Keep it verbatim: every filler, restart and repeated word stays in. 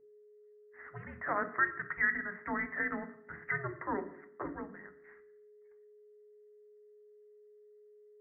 Sweeney Todd first appeared in a story titled The String of Pearls, a Romance.